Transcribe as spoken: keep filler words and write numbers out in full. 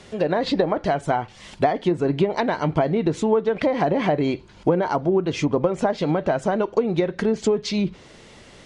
Gana shi da matasa da ake zargin ana amfani da su wajen kai hare-hare, wani abu da shugaban sashen matasa na kungiyar Kiristoci